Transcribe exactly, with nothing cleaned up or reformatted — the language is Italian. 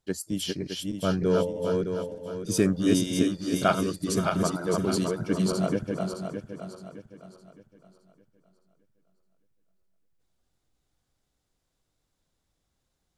gestisce quando ti senti strano, ti senti male, così,